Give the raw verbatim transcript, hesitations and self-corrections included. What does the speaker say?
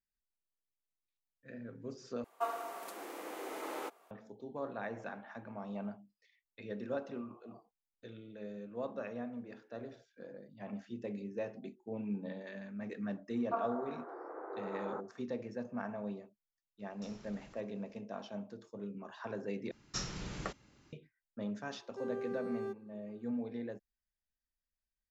آآ بُص، الخطوبة والّا عايز عن حاجة معيّنة؟ هي دلوقتي ال ال ال الوضع يعني بيختلف، آه، يعني في تجهيزات بيكون آه، مج مادية الأول، آآ وفي تجهيزات معنوية. يعني أنت محتاج إنّك أنت عشان تدخل المرحلة زي دي ما ينفعش تاخدها كده من آه، يوم وليلة.